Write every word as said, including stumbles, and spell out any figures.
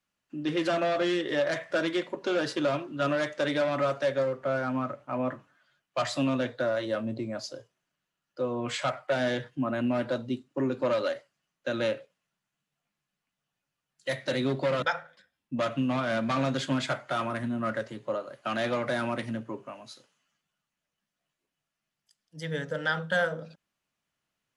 দেখি জানুয়ারি এক তারিখে করতে চাইছিলাম, জানুয়ারি এক তারিখে আমার রাত এগারোটায় আমার আমার পার্সোনাল একটা ইয়া মিটিং আছে, তো সাতটায় মানে নয়টার দিক করলে করা যায়, তাহলে এক তারিখেও করা যায়, বাট বাংলাদেশ সময় সাতটা, আমার এখানে নয়টা থেকে করা যায়, কারণ এগারোটায় আমার এখানে প্রোগ্রাম আছে। জি ভাই, তো নামটা